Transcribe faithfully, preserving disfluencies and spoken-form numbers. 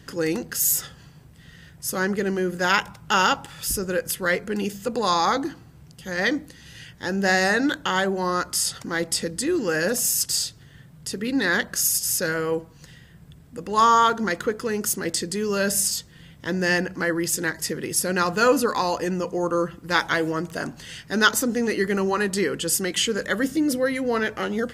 links. So I'm going to move that up so that it's right beneath the blog. Okay. And then I want my to-do list to be next. So the blog, my quick links, my to-do list, and then my recent activities. So now those are all in the order that I want them. And that's something that you're going to want to do. Just make sure that everything's where you want it on your